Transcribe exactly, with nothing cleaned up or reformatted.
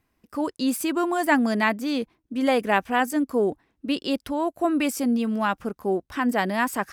खौ इसेबो मोजां मोना दि बिलाइग्राफ्रा जोंखौ बे एथ' खम बेसेननि मुवाफोरखौ फानजानो आसा